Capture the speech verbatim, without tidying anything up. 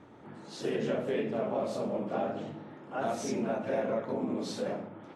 Seja feita a vossa vontade, assim na terra como no céu.